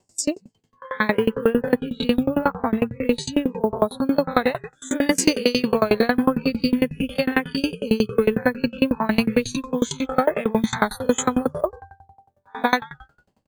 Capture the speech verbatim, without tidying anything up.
আর এই কোয়েল পাখির ডিমগুলো অনেক বেশি ও পছন্দ করে। শুনেছি এই ব্রয়লার মুরগির ডিমের থেকে নাকি এই কোয়েল পাখির ডিম অনেক বেশি পুষ্টিকর এবং স্বাস্থ্যসম্মত। বাট